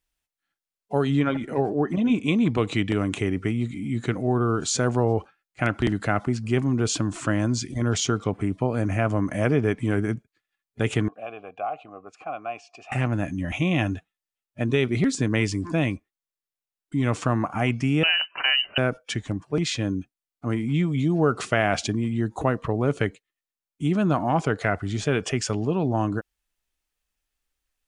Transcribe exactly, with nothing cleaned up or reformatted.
Or, you know, or, or any any book you do in K D P, you you can order several kind of preview copies, give them to some friends, inner circle people, and have them edit it. You know, they, they can edit a document, but it's kind of nice just having that in your hand. And Dave, here's the amazing thing. You know, from idea to completion, I mean, you you work fast and you, you're quite prolific. Even the author copies, you said it takes a little longer.